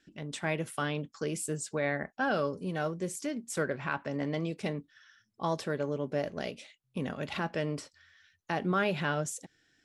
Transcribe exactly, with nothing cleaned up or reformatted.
and try to find places where, oh, you know, this did sort of happen. And then you can alter it a little bit. Like, you know, it happened at my house.